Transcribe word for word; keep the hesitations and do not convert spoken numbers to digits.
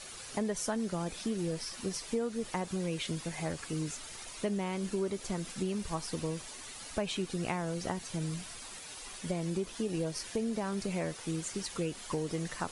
And the sun god Helios was filled with admiration for Heracles, the man who would attempt the impossible by shooting arrows at him. Then did Helios fling down to Heracles his great golden cup,